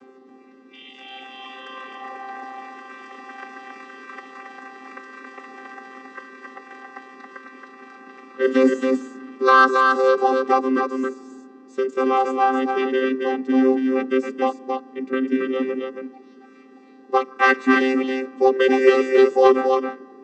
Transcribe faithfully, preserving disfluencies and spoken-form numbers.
Resistance, Plaza, of governments. Since the last time I came in contact you at this spot in twenty eleven. But actually, for many years before the war,